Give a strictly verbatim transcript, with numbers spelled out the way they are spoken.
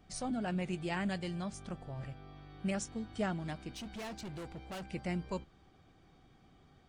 sono la meridiana del nostro cuore. Ne ascoltiamo una che ci piace dopo qualche tempo.